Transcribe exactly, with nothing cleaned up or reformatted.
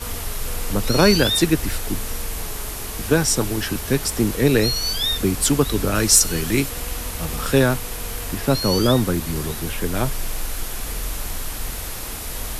המטרה היא להציג את תפקוד והסמוי של טקסטים אלה בעיצוב התודעה הישראלית, ערכיה, תפיסת העולם והאידיאולוגיה שלה,